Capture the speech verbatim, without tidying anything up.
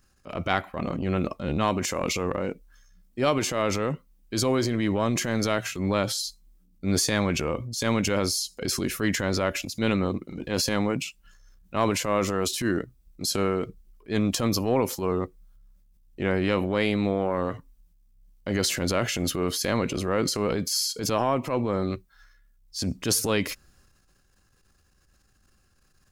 a back runner, you know, an arbitrager, right? The arbitrager is always going to be one transaction less than the sandwicher. The sandwicher has basically three transactions minimum in a sandwich. An arbitrager has two. And so in terms of order flow, you know, you have way more, I guess, transactions with sandwiches, right? So it's it's a hard problem. So just like